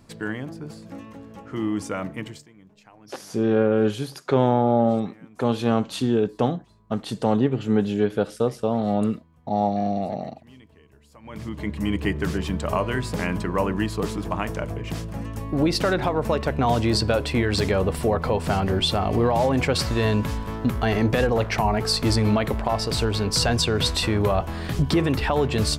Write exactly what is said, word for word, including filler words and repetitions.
C'est euh, juste quand, quand j'ai un petit euh, temps, un petit temps libre, je me dis je vais faire ça, ça en, en... who can communicate their vision to others and to rally resources behind that vision. We started Hoverflight Technologies about two years ago, the four co-founders. Uh, we were all interested in uh, embedded electronics using microprocessors and sensors to uh, give intelligence